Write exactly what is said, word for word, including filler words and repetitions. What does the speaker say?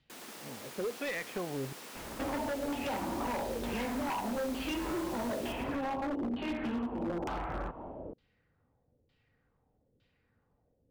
So what's the actual rule?